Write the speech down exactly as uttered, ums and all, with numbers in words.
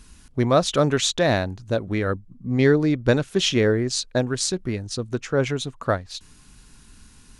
We must understand that we are merely beneficiaries and recipients of the treasures of Christ.